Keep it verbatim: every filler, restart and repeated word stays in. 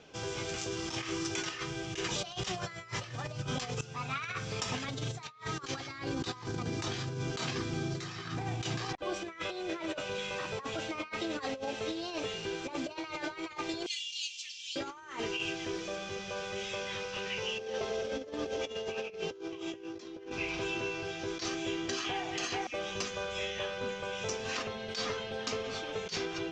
Shake mo ulit guys para umagisa mawala yung lasa. Tapos natin halo. Tapos na natin haluin. Lagyan na naman natin ng ketchup yun.